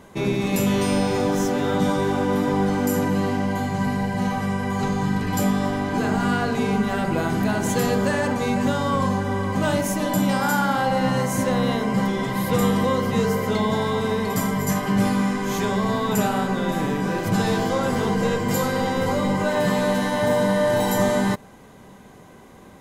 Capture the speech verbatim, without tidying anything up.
La línea blanca se terminó, no hay señales en tus ojos y estoy llorando en el espejo y no te puedo ver.